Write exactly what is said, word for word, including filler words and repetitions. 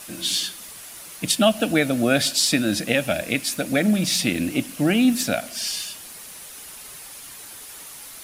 It's not that we're the worst sinners ever. It's that when we sin, it grieves us.